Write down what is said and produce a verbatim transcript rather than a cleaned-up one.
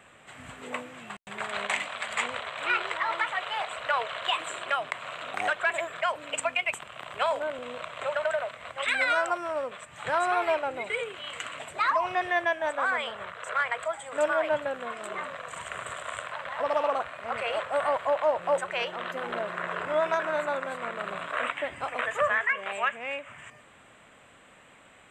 No, yes, no. Don't crush it. No, it's for Kendrick. No. No, no, no, no, no. No, no, no, no. No, no, no, no. No, no, no, no, no, no. It's mine. It's mine. I told you. No, no, no, no, no, no. Okay. Oh, oh, oh, oh, oh. It's okay. No, no, no, no, no, no, no, no. Uh oh. This is not okay.